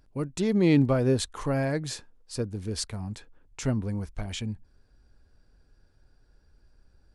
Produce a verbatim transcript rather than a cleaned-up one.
"What do you mean by this, Craggs?" said the Viscount, trembling with passion.